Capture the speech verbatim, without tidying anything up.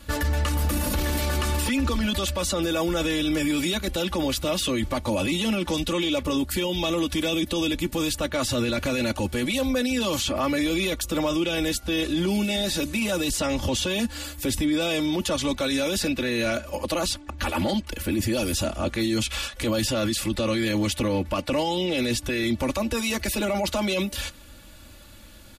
Cinco minutos pasan de la una del mediodía. ¿Qué tal? ¿Cómo estás? Soy Paco Vadillo, en el control y la producción, Manolo Tirado y todo el equipo de esta casa de la cadena COPE. Bienvenidos a Mediodía Extremadura en este lunes, día de San José, festividad en muchas localidades, entre otras Calamonte. Felicidades a aquellos que vais a disfrutar hoy de vuestro patrón en este importante día que celebramos también